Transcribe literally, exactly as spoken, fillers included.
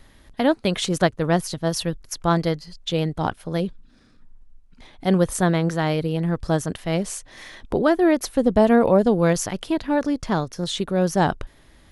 "I don't think she's like the rest of us," responded Jane thoughtfully, and with some anxiety in her pleasant face. "But whether it's for the better or the worse, I can't hardly tell till she grows up."